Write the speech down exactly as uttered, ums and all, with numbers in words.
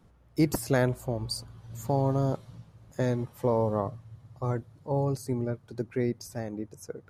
Its landforms, fauna and flora, are all similar to the Great Sandy Desert.